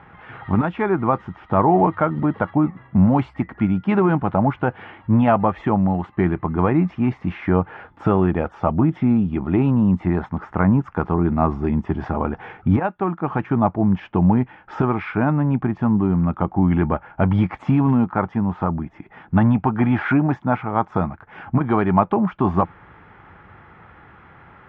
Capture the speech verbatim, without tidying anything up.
В начале двадцать второго как бы такой мостик перекидываем, потому что не обо всем мы успели поговорить. Есть еще целый ряд событий, явлений, интересных страниц, которые нас заинтересовали. Я только хочу напомнить, что мы совершенно не претендуем на какую-либо объективную картину событий, на непогрешимость наших оценок. Мы говорим о том, что за...